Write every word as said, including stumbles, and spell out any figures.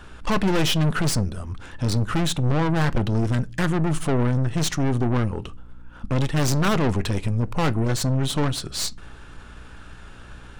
Population in Christendom has increased more rapidly than ever before in the history of the world, but it has not overtaken the progress in resources.